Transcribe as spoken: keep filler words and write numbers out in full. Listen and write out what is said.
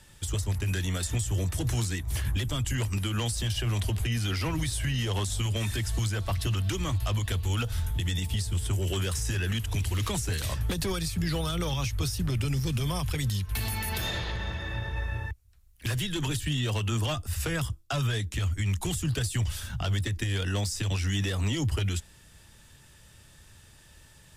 Soixantaine d'animations seront proposées. Les peintures de l'ancien chef d'entreprise Jean-Louis Suire seront exposées à partir de demain à Bocapole. Les bénéfices seront reversés à la lutte contre le cancer. Météo à l'issue du journal, orage possible de nouveau demain après-midi. La ville de Bressuire devra faire avec. Une consultation avait été lancée en juillet dernier auprès de